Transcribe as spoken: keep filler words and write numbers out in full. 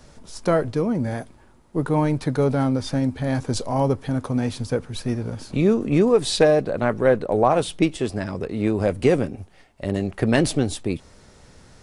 start doing that, we're going to go down the same path as all the pinnacle nations that preceded us. You, you have said, and I've read a lot of speeches now that you have given, and in commencement speech,